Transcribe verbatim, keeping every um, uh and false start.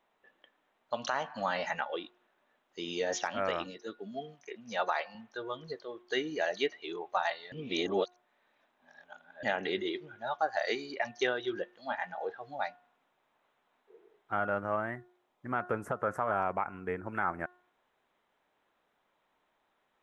công tác ngoài Hà Nội. Thì uh, sẵn ờ. tiện thì tôi cũng muốn kiểu nhờ bạn tư vấn cho tôi tí, gọi là giới thiệu vài địa du lịch, uh, địa điểm rồi đó có thể ăn chơi du lịch ở ngoài Hà Nội không các bạn? À được thôi. Nhưng mà tuần sau tuần sau là bạn đến hôm nào nhỉ?